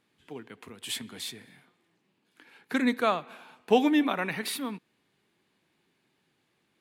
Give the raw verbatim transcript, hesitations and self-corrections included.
복을 베풀어 주신 것이에요. 그러니까 복음이 말하는 핵심은